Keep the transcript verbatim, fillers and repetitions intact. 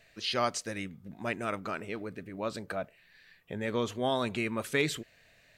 the shots that he might not have gotten hit with if he wasn't cut. And there goes Wallin, gave him a face.